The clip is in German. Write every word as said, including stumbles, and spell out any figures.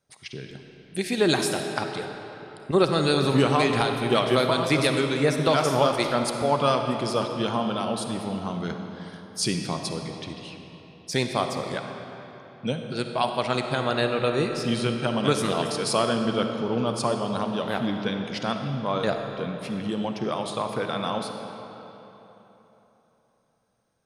aufgestellt, ja. Wie viele Laster habt ihr? Nur, dass man so ein Bild hat, ja, weil man sieht ja Möbel, hier sind doch schon häufig. Transporter, wie gesagt, wir haben in der Auslieferung haben wir zehn Fahrzeuge tätig. Zehn Fahrzeuge, ja. Ne? Die sind auch wahrscheinlich permanent unterwegs? Die sind permanent Müssen unterwegs. Auch. Es sei denn, mit der Corona-Zeit haben die auch ja. viel dann gestanden, weil ja. dann fiel hier Monteur aus, da fällt einer aus.